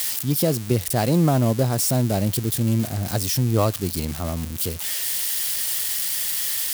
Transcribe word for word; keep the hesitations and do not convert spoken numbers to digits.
یکی از بهترین منابع هستن برای اینکه بتونیم از ایشون یاد بگیریم هممون که